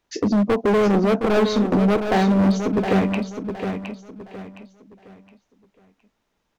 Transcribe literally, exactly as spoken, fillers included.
is een populaire webbrowser om webpagina's te bekijken.